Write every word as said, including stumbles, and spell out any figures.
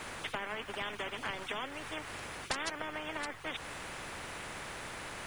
برای دیگه هم داریم انجام میدیم. برنامه این هستش